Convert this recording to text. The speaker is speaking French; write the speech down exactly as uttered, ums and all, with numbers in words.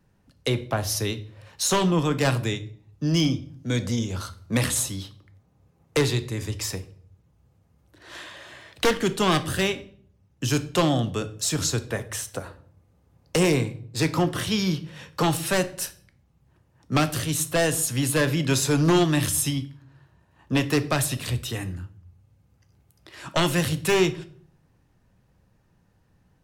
est passé sans me regarder ni me dire merci, et j'étais vexé. Quelque temps après, je tombe sur ce texte et j'ai compris qu'en fait, ma tristesse vis-à-vis de ce non-merci n'était pas si chrétienne. En vérité,